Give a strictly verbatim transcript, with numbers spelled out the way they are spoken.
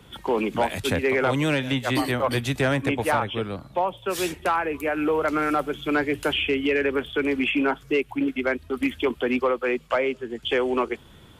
Berlusconi, posso Beh, certo. dire che la ognuno è legittim- legittimamente può piace. fare quello. Posso pensare che allora non è una persona che sa scegliere le persone vicino a sé, quindi diventa un rischio, un pericolo per il paese se c'è uno che